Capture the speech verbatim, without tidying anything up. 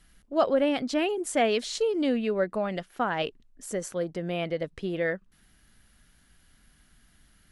"What would Aunt Jane say if she knew you were going to fight?" Cicely demanded of Peter.